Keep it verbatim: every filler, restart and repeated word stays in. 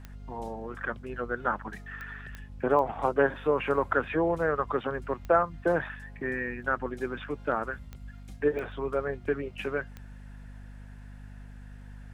il cammino del Napoli. Però adesso c'è l'occasione, è un'occasione importante che il Napoli deve sfruttare, deve assolutamente vincere